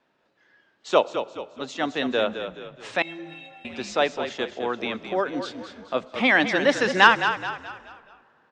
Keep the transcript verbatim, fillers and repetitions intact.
So, let's jump into family discipleship, or the importance of parents. And this is not